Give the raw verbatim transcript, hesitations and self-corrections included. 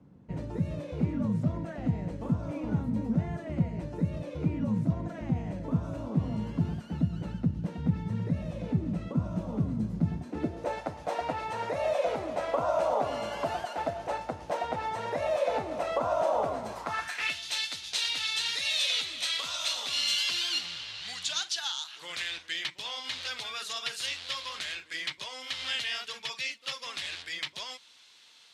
Y los hombres, y las mujeres, y los hombres. Muchacha, con el ping-pong te mueves suavecito, con el ping-pong menéate un poquito, con el ping-pong.